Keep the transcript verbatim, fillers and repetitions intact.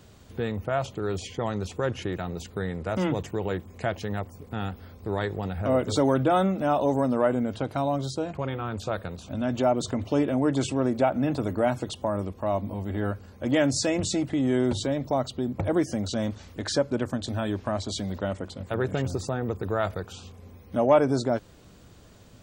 Being faster is showing the spreadsheet on the screen. That's mm. what's really catching up uh, the right one ahead. All right, so we're done now over on the right, and it took how long to say? twenty-nine seconds. And that job is complete, and we're just really gotten into the graphics part of the problem over here. Again, same C P U, same clock speed, everything same, except the difference in how you're processing the graphics information. Everything's the same but the graphics. Now, why did this guy...